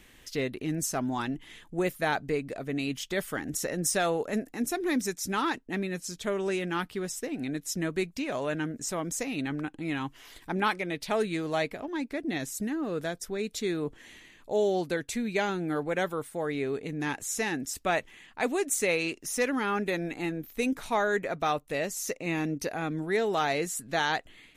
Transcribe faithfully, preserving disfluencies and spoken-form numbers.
in someone with that big of an age difference. And so, and, and sometimes it's not, I mean, it's a totally innocuous thing and it's no big deal. And I'm, so I'm saying, I'm not, you know, I'm not going to tell you like, oh my goodness, no, that's way too old or too young or whatever for you in that sense. But I would say sit around and, and think hard about this and um, realize that